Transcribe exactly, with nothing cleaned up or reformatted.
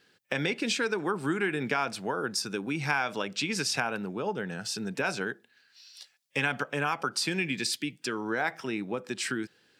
and making sure that we're rooted in God's word so that we have, like Jesus had in the wilderness, in the desert, an, an opportunity to speak directly what the truth